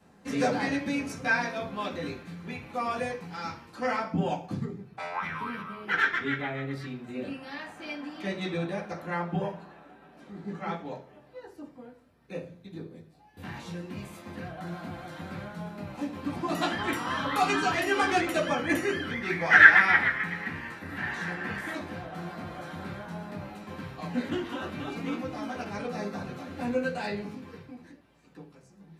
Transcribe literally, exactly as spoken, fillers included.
It's the Philippine style of modeling. We call it a crab walk. Hindi kaya ni Cindy. Hindi nga, Cindy. Can you do that? The crab walk? Crab walk. Yes, of course. Yeah, you do it. Fashionista. Bakit sa kanya maganda pa rin? Hindi ko alam. Okay. Hindi mo tama, nagalo tayo, talo tayo. Talo na tayo. Ikaw kasi.